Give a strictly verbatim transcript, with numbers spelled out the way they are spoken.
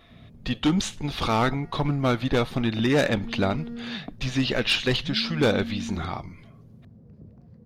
Die dümmsten Fragen kommen mal wieder von den Lehrämtlern, die sich als schlechte Schüler erwiesen haben.